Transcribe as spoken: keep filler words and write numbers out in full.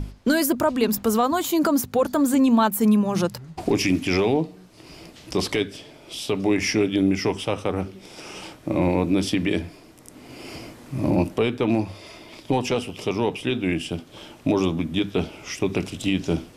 Но из-за проблем с позвоночником спортом заниматься не может. Очень тяжело таскать с собой еще один мешок сахара вот, на себе. Вот, поэтому ну, вот сейчас вот хожу, обследуюсь. Может быть, где-то что-то, какие-то